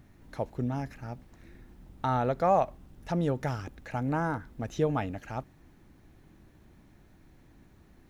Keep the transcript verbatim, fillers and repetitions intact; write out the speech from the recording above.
ขอบคุณมากครับอ่าแล้วก็ถ้ามีโอกาสครั้งหน้ามาเที่ยวใหม่นะครับ